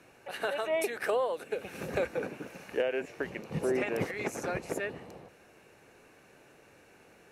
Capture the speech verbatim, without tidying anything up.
I'm too cold. Yeah, it is freaking freezing. It's ten degrees, is that what you said?